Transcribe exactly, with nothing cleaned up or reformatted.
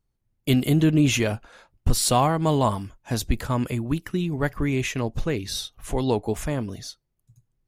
In Indonesia, Pasar Malam has become a weekly recreational place for local families.